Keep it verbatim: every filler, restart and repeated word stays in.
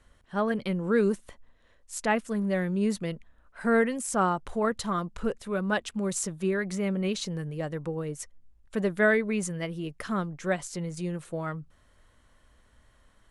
Helen and Ruth, stifling their amusement, heard and saw poor Tom put through a much more severe examination than the other boys, for the very reason that he had come dressed in his uniform.